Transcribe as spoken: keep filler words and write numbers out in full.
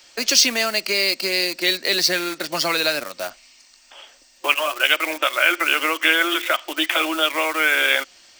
¿Ha dicho Simeone que, que, que él, él es el responsable de la derrota? Bueno, habría que preguntarle a él, pero yo creo que él se adjudica algún error en